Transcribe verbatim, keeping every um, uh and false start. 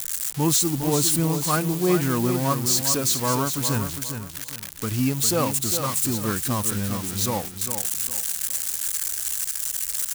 Most of the boys feel inclined to wager a little on the success of our representative, but he himself does not feel very confident of the result.